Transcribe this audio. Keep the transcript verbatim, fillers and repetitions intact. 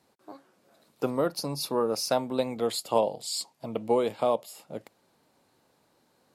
The merchants were assembling their stalls, and the boy helped.